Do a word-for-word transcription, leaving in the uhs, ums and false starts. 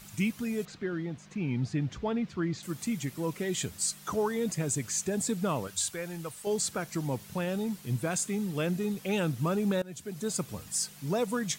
Deeply experienced teams in twenty-three strategic locations. Corient has extensive knowledge spanning the full spectrum of planning, investing, lending, and money management disciplines. Leverage